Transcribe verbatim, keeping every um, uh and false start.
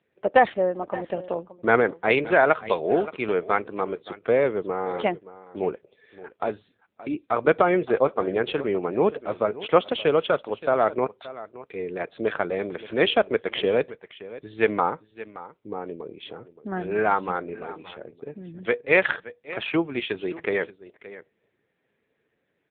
פתח למקום יותר טוב. מהמם. האם זה היה לך ברור? כאילו הבנת מה מצופה ומה... כן. מעולה. אז הרבה פעמים זה עוד פעם עניין של מיומנות, אבל שלושת השאלות שאת רוצה לענות לעצמך עליהן לפני שאת מתקשרת, זה מה, מה אני מרגישה, למה אני מרגישה את זה, ואיך חשוב לי שזה יתקיים.